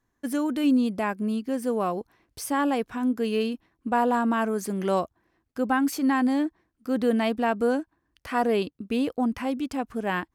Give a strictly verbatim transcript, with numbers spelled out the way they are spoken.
गोजौ दैनि दागनि गोजौआव फिसा लाइफां गैयै बाला मारुजोंल', गोबांसिनानो गोदोनायब्लाबो थारै बे अन्थाइ बिथाफोरा